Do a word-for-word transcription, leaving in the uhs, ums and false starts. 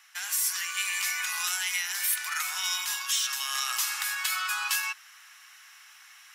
Счастливая в прошлом.